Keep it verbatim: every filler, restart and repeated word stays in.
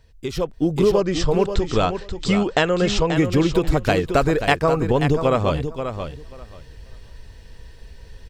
এসব উগ্রবাদী সমর্থকরা কিউঅ্যাননের সঙ্গে জড়িত থাকায় তাদের অ্যাকাউন্ট বন্ধ করা হয়।